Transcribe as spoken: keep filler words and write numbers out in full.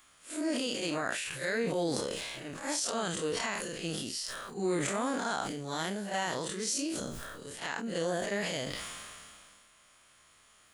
From the gate they marched very boldly, and pressed on to attack the Pinkies, who were drawn up in line of battle to receive them, with Cap'n Bill at their head.